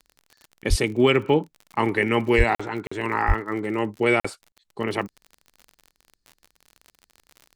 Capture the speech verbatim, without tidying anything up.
ese cuerpo, aunque no puedas, aunque sea una, aunque no puedas con esa